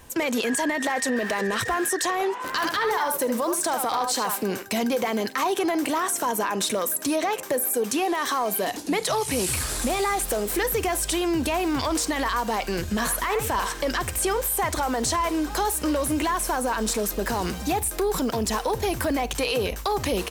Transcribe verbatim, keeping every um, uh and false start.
Mehr die Internetleitung mit deinen Nachbarn zu teilen? An alle aus den Wunstorfer Ortschaften gönn dir deinen eigenen Glasfaseranschluss direkt bis zu dir nach Hause. Mit O P I C. Mehr Leistung, flüssiger Streamen, Gamen und schneller arbeiten. Mach's einfach. Im Aktionszeitraum entscheiden, kostenlosen Glasfaseranschluss bekommen. Jetzt buchen unter o p i c connect punkt de. O P I C.